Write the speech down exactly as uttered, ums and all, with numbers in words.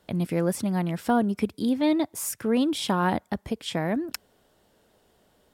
And if you're listening on your phone, you could even screenshot a picture